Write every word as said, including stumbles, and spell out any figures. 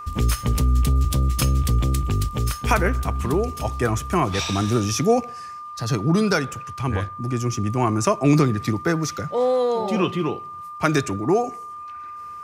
팔을 앞으로 어깨랑 수평하게 만들어주시고 자, 저희 오른다리 쪽부터 한번 네. 무게중심 이동하면서 엉덩이를 뒤로 빼보실까요? 오. 뒤로, 뒤로. 반대쪽으로.